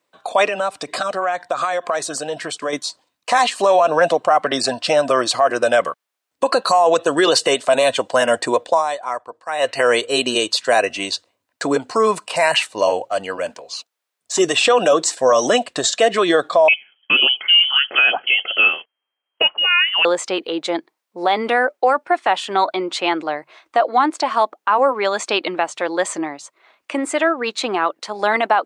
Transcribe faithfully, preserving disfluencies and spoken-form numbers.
quite enough to counteract the higher prices and interest rates, cash flow on rental properties in Chandler is harder than ever. Book a call with the Real Estate Financial Planner to apply our proprietary eighty-eight strategies to improve cash flow on your rentals. See the show notes for a link to schedule your call. Real estate agent, lender, or professional in Chandler that wants to help our real estate investor listeners, consider reaching out to learn about